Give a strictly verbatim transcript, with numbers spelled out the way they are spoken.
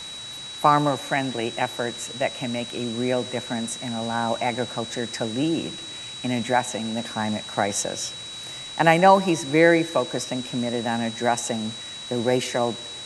farmer-friendly efforts that can make a real difference and allow agriculture to lead in addressing the climate crisis. And I know he's very focused and committed on addressing the racial